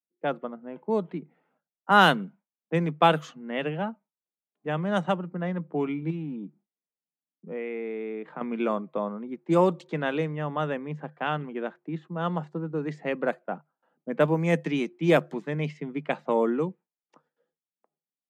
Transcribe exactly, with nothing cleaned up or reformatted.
του Παναθηναϊκού, ότι αν δεν υπάρξουν έργα, για μένα θα έπρεπε να είναι πολύ ε, χαμηλών τόνων. Γιατί ό,τι και να λέει μια ομάδα εμείς θα κάνουμε και θα χτίσουμε, άμα αυτό δεν το δεις έμπρακτα, μετά από μια τριετία που δεν έχει συμβεί καθόλου,